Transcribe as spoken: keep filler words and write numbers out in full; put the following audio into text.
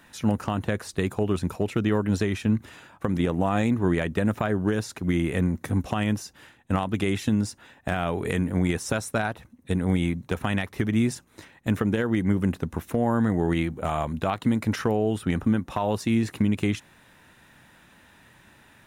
external context, stakeholders, and culture of the organization. From the aligned, where we identify risk, we and compliance and obligations, uh, and, and we assess that, and we define activities. And from there, we move into the perform, and where we um, document controls, we implement policies, communication.